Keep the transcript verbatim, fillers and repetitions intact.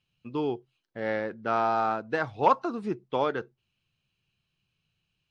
do, é, da derrota do Vitória